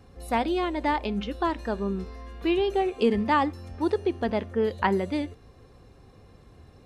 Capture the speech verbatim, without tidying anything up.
சரியானதா என்று பார்க்கவும். பிழைகள் இருந்தால் புதுப்பிப்பதற்கு அல்லது